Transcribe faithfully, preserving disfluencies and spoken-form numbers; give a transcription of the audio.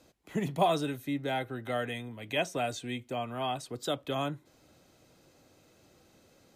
pretty positive feedback regarding my guest last week, Don Ross. What's up, Don?